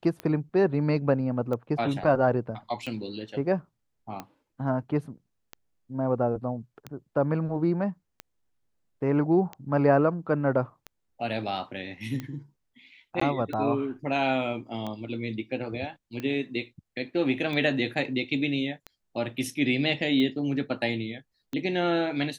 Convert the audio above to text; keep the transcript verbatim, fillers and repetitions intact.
किस फिल्म पे रीमेक बनी है, मतलब किस फिल्म अच्छा, पे आधारित है। ऑप्शन बोल दे चल। ठीक है। हाँ। हाँ किस, मैं बता देता हूँ। तमिल मूवी में, तेलुगु, मलयालम, कन्नड़ा। अरे बाप रे ए, आप ये बताओ। तो थोड़ा अ, मतलब ये दिक्कत हो गया मुझे देख। एक तो विक्रम वेड़ा देखा देखी भी नहीं है, और किसकी रीमेक है ये तो मुझे पता ही नहीं है। लेकिन अ, मैंने